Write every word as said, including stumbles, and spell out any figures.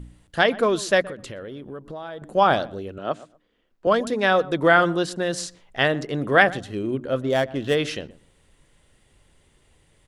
Tycho's secretary replied quietly enough, pointing out the groundlessness and ingratitude of the accusation.